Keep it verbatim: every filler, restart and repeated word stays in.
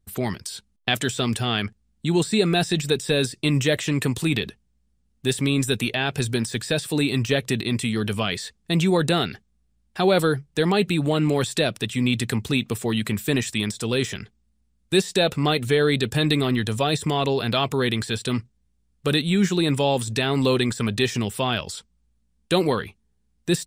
performance. After some time, you will see a message that says injection completed. This means that the app has been successfully injected into your device, and you are done. However, there might be one more step that you need to complete before you can finish the installation. This step might vary depending on your device model and operating system, but it usually involves downloading some additional files. Don't worry, this